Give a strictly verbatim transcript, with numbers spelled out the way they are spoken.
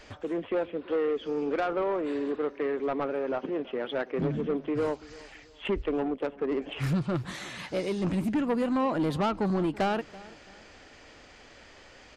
La experiencia siempre es un grado y yo creo que es la madre de la ciencia, o sea que en ese sentido sí tengo mucha experiencia. En principio el gobierno les va a comunicar